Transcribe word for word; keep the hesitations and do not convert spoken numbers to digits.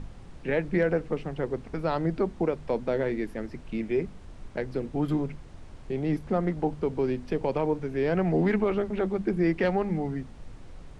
Red বিয়ার্ডের প্রশংসা করতেছে, আমি তো পুরো তবদা গায়ে গেছি। আমি কি রে, একজন হুজুর, ইনি ইসলামিক বক্তব্য দিচ্ছে, কথা বলতেছে, এখানে মুভির প্রশংসা করতেছে, এই কেমন মুভি?